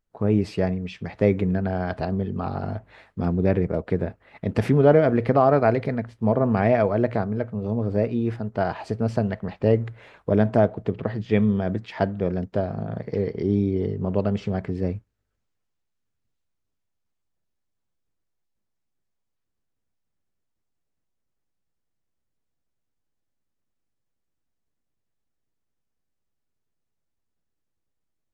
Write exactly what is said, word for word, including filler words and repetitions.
كويس، يعني مش محتاج ان انا اتعامل مع مع مدرب او كده. انت في مدرب قبل كده عرض عليك انك تتمرن معاه، او قال لك اعمل لك نظام غذائي فانت حسيت مثلا انك محتاج، ولا انت كنت بتروح الجيم ما قابلتش حد، ولا انت ايه إيه الموضوع ده مشي معاك ازاي؟